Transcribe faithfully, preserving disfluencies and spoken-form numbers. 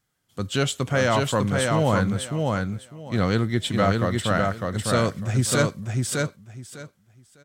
But just the payoff from this one, this one, you know, it'll get you back on track. And so he said, he said, he said.